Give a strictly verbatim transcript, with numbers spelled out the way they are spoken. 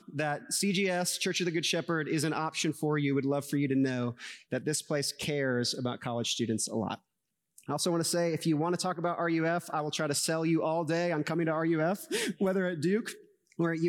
that C G S, Church of the Good Shepherd, is an option for you. Would love for you to know that this place cares about college students a lot. I also want to say, if you want to talk about R U F, I will try to sell you all day on coming to R U F, whether at Duke or at U.